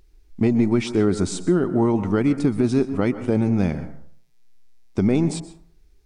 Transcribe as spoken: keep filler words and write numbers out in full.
Made me wish there is a spirit world ready to visit right then and there. The main